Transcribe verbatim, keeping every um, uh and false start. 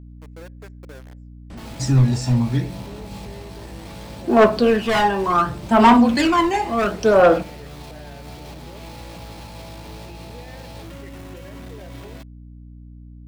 diferentes trenes. Sinirlisin bugün. Otur canıma. Tamam buradayım anne. Otur.